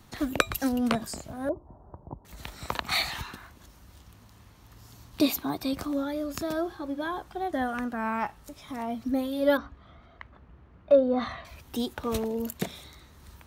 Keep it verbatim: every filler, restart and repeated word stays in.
Almost so. This might take a while, so I'll be back when I go. I'm back. Okay, made a, a deep hole.